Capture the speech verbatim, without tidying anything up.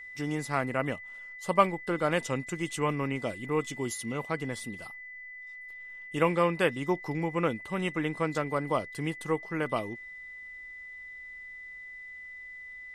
중인 사안이라며 서방국들 간의 전투기 지원 논의가 이루어지고 있음을 확인했습니다. 이런 가운데 미국 국무부는 토니 블링컨 장관과 드미트로 쿨레바